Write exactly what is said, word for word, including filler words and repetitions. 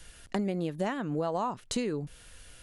And many of them well off, too.